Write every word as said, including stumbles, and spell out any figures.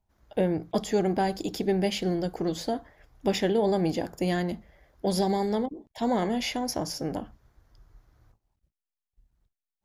Atıyorum belki iki bin beş yılında kurulsa başarılı olamayacaktı. Yani o zamanlama tamamen şans aslında.